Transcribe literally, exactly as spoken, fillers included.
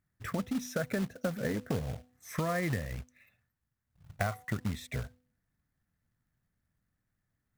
twenty-second of April, Friday, after Easter.